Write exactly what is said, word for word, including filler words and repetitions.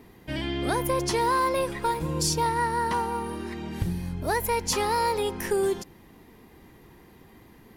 我在这里幻想，我在这里哭。